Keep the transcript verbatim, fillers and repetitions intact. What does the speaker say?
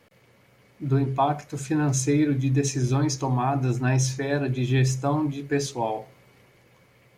do impacto financeiro de decisões tomadas na esfera de gestão de pessoal.